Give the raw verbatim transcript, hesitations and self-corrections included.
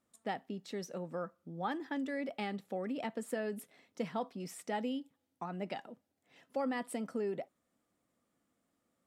that features over one hundred forty episodes to help you study on the go. Formats include